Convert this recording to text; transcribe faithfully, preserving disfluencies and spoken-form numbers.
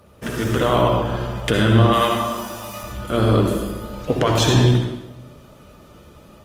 Vybral téma uh, opatření